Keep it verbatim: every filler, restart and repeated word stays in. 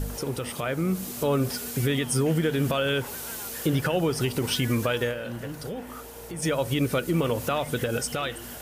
zu unterschreiben und will jetzt so wieder den Ball in die Cowboys-Richtung schieben, weil der, der Druck ist ja auf jeden Fall immer noch da für Dallas. Klar,